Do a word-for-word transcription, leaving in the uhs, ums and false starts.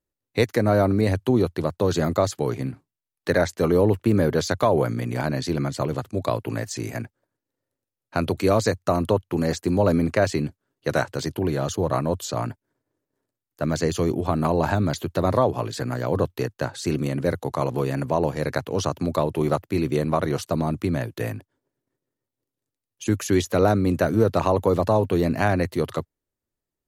Hetken ajan miehet tuijottivat toisiaan kasvoihin. Teräste oli ollut pimeydessä kauemmin ja hänen silmänsä olivat mukautuneet siihen. Hän tuki asettaan tottuneesti molemmin käsin ja tähtäsi tulijaa suoraan otsaan. Tämä seisoi uhan alla hämmästyttävän rauhallisena ja odotti, että silmien verkkokalvojen valoherkät osat mukautuivat pilvien varjostamaan pimeyteen. Syksyistä lämmintä yötä halkoivat autojen äänet, jotka